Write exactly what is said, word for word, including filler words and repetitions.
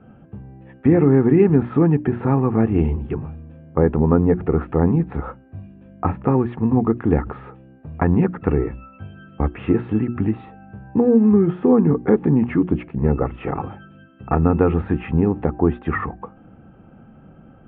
Первое время Соня писала вареньем, поэтому на некоторых страницах осталось много клякс, а некоторые вообще слиплись. Но умную Соню это ни чуточки не огорчало. Она даже сочинила такой стишок.